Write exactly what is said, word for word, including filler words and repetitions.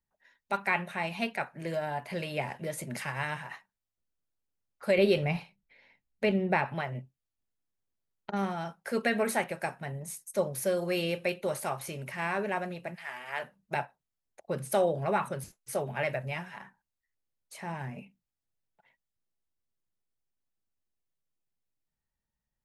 ประกันภัยให้กับเรือทะเลอะเรือสินค้าอะค่ะเคยได้ยินไหมเป็นแบบเหมือน เอ่อคือเป็นบริษัทเกี่ยวกับเหมือนส่งเซอร์เวย์ไปตรวจสอบสินค้าเวลามันมีปัญหาแบบขนส่งระหว่างขนส่งอะไรแบบเนี้ยค่ะใช่